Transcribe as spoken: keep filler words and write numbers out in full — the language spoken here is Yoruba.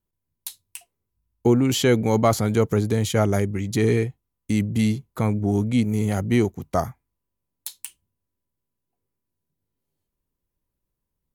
Olúṣẹ́gun Ọbásanjọ́ Presidential Library jẹ́ ibi kan gbòógì ní Abẹ́òkúta.